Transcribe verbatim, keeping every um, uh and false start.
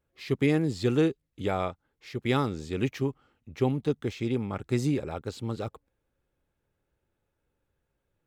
شُپیان ضِلعہٕ یا شُپیان ضِلعہٕ چھُ جۆم تہٕ کٔشیٖر مرکزی علاقَس منٛز اکھ